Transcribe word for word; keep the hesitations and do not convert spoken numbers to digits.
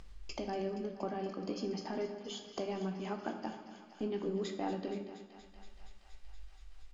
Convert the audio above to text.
ega jõudnud korralikult esimest harjutust tegemagi hakata, enne kui uus peale tuli.